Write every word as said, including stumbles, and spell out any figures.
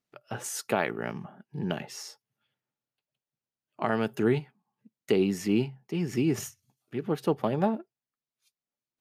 a Skyrim. Nice. Arma three. DayZ. DayZ is... People are still playing that?